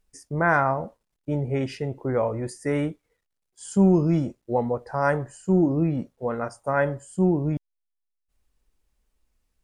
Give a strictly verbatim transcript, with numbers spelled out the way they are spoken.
smile in Haitian Creole, you say souris. One more time, souris. One last time, souris.